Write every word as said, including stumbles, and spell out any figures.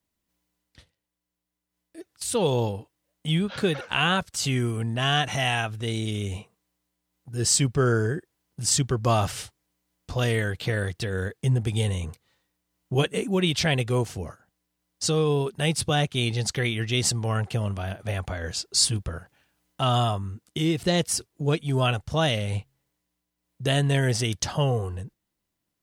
So you could opt to not have the the super the super buff player character in the beginning. What what are you trying to go for? So Night's Black Agent's great. You're Jason Bourne killing vi- vampires. Super. Um, if that's what you want to play, then there is a tone